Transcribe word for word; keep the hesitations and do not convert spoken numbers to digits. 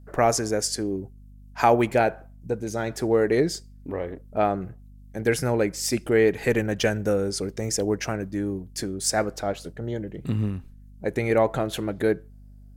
process as to how we got the design to where it is. Right. Um, and there's no like secret hidden agendas or things that we're trying to do to sabotage the community. Mm-hmm. I think it all comes from a good